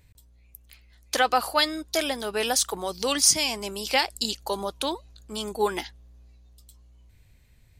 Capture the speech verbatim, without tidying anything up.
Trabajó en telenovelas como "Dulce enemiga" y "Como tú, ninguna".